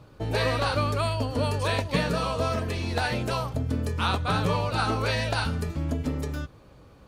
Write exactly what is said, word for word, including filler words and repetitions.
Se quedó dormida y no apagó la vela.